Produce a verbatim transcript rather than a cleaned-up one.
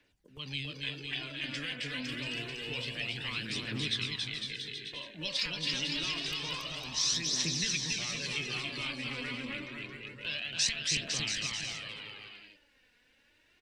When we, when we uh, directed on the role, what if any crimes are committed, what happens is in large part significant part that you outline in your own uh, accepted by